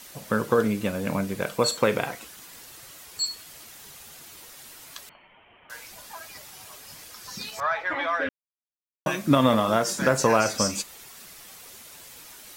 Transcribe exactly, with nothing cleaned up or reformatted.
Oh, we're recording again. I didn't want to do that. Let's play back. All right, here we are. No, no, no. That's that's the last one.